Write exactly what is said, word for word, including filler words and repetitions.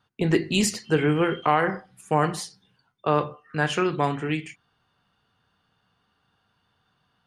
In the east, the River Aar forms a natural boundary.